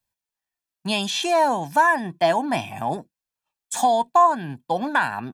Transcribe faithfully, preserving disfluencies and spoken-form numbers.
年少玩斗苗，初登東南